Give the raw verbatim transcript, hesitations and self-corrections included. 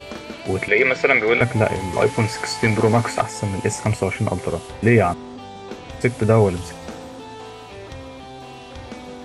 وتلاقيه مثلا بيقول لك لا الايفون ستة عشر برو ماكس احسن من الاس خمسة وعشرين الترا. ليه يا عم؟ ستة ده هو اللي مسك